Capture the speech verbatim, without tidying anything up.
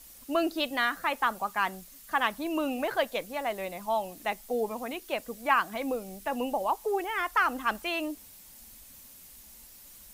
มึงคิดนะใครต่ำกว่ากันขนาดที่มึงไม่เคยเก็บที่อะไรเลยในห้องแต่กูเป็นคนที่เก็บทุกอย่างให้มึงแต่มึงบอกว่ากูเนี่ยนะต่ำถามจริง